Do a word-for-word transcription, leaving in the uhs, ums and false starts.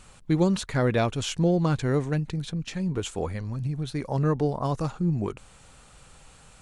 We once carried out a small matter of renting some chambers for him when he was the Honourable Arthur Holmwood.